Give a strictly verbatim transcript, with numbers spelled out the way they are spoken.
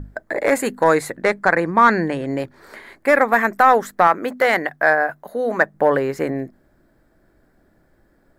esikoisdekkari Manniin, niin kerro vähän taustaa, miten ö, huumepoliisin